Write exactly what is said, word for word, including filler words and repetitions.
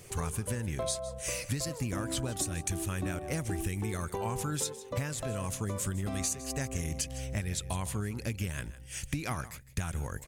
Profit Venues. Visit the Ark's website to find out everything the Ark offers, has been offering for nearly six decades, and is offering again. the ark dot org.